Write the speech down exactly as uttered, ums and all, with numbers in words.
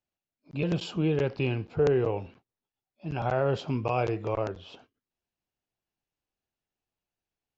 Get a suite at the Imperial and hire some bodyguards.